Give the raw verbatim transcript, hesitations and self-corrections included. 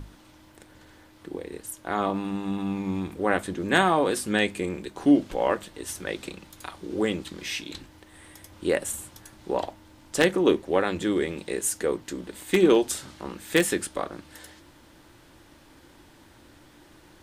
the way it is. Um, what I have to do now is making, the cool part is making a wind machine. Yes, well, take a look. What I'm doing is go to the field on the physics button.